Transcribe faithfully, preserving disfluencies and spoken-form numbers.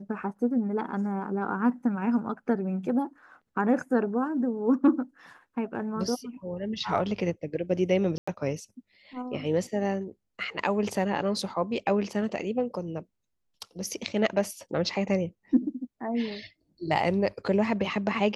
فحسيت ان لا، انا لو قعدت معاهم اكتر من كده هنخسر بعض وهيبقى الموضوع بصي، هو انا مش صعب. هقولك ان التجربه دي دايما بتبقى كويسه. اه. يعني مثلا احنا اول سنه انا وصحابي اول سنه تقريبا كنا، بصي، خناق بس ما مش حاجه تانية. ايوه. لان كل واحد بيحب حاجه